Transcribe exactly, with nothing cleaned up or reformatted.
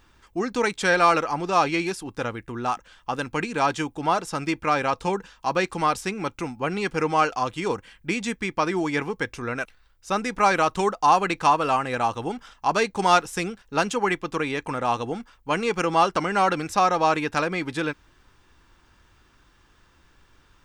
உள்துறை செயலாளர் அமுதா ஐ A S உத்தரவிட்டுள்ளார். அதன்படி ராஜீவ்குமார், சந்தீப் ராய் ராத்தோட், அபய்குமார் சிங் மற்றும் வன்னிய பெருமாள் ஆகியோர் டிஜிபி பதவி உயர்வு பெற்றுள்ளனர். சந்தீப் ராய் ராத்தோட் ஆவடி காவல் ஆணையராகவும், அபய்குமார் சிங் லஞ்ச ஒழிப்புத்துறை இயக்குநராகவும், வன்னிய பெருமாள் தமிழ்நாடு மின்சார வாரிய தலைமை விஜிலன்ஸ்